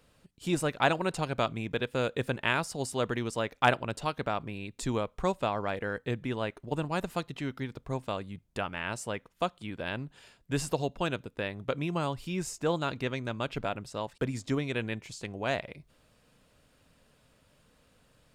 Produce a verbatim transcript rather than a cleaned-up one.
he's like, I don't want to talk about me, but if a if an asshole celebrity was like, I don't want to talk about me to a profile writer, it'd be like, well, then why the fuck did you agree to the profile, you dumbass? Like, fuck you then. This is the whole point of the thing. But meanwhile, he's still not giving them much about himself, but he's doing it in an interesting way.